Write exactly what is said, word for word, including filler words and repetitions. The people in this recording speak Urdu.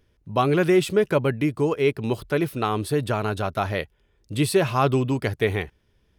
بنگلہ دیش میں کبڈی کو ایک مختلف نام سے جانا جاتا ہے جسے ہادودو کہتے ہیں۔